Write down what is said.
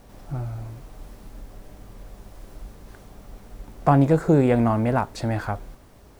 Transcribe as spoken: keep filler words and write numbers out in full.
ตอนนี้ก็คือยังนอนไม่หลับใช่ไหมครับ